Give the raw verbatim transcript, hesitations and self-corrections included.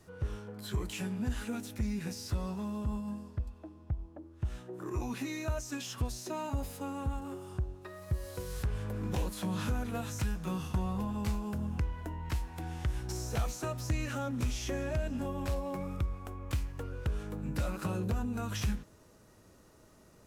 تو که مهرت بی حساب، روحی از عشق و صفا، با تو هر لحظه بهار، سرسبزی همیشه نو، در قلبم نقش